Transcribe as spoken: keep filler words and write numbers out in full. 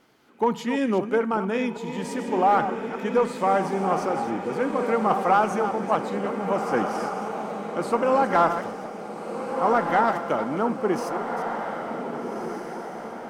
Contínuo, permanente, discipular que Deus faz em nossas vidas. Eu encontrei uma frase e eu compartilho com vocês. É sobre a lagarta. A lagarta não precisa